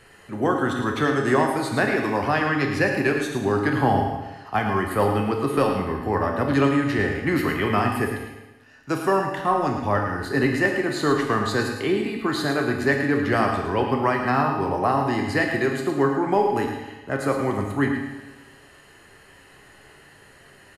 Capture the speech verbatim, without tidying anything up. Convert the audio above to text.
Workers to return to the office, many of them are hiring executives to work at home. I'm Murray Feldman with the Feldman Report on W W J News Radio nine fifty. The firm Cowen Partners, an executive search firm, says eighty percent of executive jobs that are open right now will allow the executives to work remotely. That's up more than three